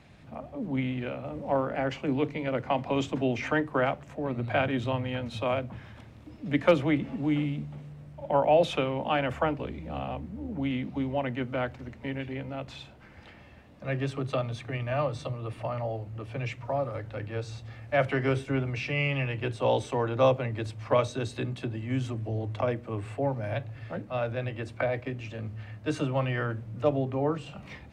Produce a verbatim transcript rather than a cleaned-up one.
Uh, we uh, are actually looking at a compostable shrink wrap for the patties on the inside, because we we are also I N A friendly. Um, we we want to give back to the community, and that's. And I guess what's on the screen now is some of the final, the finished product. I guess after it goes through the machine and it gets all sorted up and it gets processed into the usable type of format, right. uh, then it gets packaged. And this is one of your double doors?